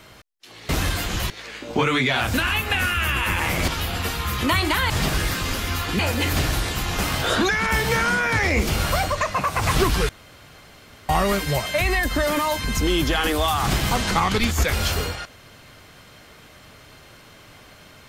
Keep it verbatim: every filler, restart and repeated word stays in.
What do we got? Nine nine! Nine nine! Nine nine! Brooklyn. All at one. Hey there, criminal. It's me, Johnny Law. On Comedy Central.